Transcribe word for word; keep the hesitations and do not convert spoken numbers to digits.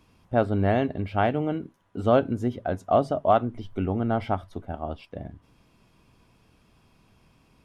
personellen Entscheidungen sollten sich als außerordentlich gelungener Schachzug herausstellen.